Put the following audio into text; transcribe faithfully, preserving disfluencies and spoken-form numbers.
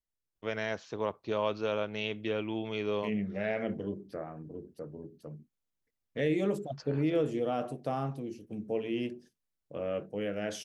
Venezia con la pioggia, la nebbia, l'umido. L'inverno è brutta, brutta, brutta. E io l'ho fatto lì, ho girato tanto, ho vissuto un po' lì, eh, poi adesso